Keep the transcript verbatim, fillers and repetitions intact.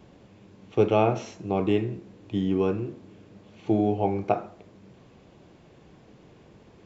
Firdaus Nordin Lee Wen Foo Hong Tatt